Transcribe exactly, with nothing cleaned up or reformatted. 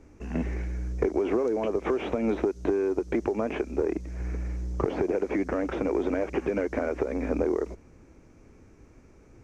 It was really one of the first things that uh, that people mentioned. They, of course, they'd had a few drinks, and it was an after-dinner kind of thing, and they were